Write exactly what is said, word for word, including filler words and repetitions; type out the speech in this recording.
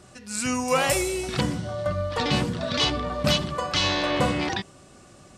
It's away.